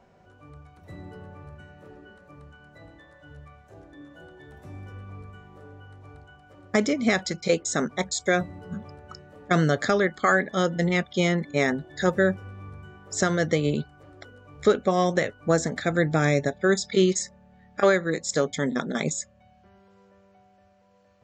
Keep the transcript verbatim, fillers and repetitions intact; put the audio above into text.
I did have to take some extra from the colored part of the napkin and cover some of the football that wasn't covered by the first piece. However, it still turned out nice.